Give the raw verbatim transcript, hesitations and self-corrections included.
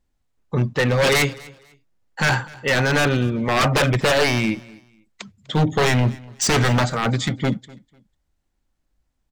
كنت اللي هو ايه، ها يعني انا المعدل بتاعي اتنين فاصلة سبعة مثلا، عديت فيه ب